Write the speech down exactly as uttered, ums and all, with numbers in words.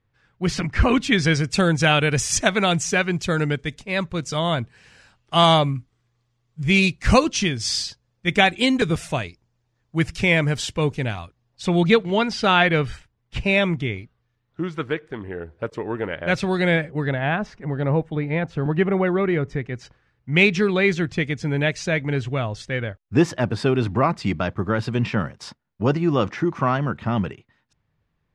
with some coaches, as it turns out, at a seven-on-seven tournament that Cam puts on. Um, the coaches that got into the fight with Cam have spoken out. So we'll get one side of Camgate. Who's the victim here? That's what we're going to ask. That's what we're going to we're going to ask, and we're going to hopefully answer. And we're giving away rodeo tickets, Major Laser tickets in the next segment as well. Stay there. This episode is brought to you by Progressive Insurance. Whether you love true crime or comedy,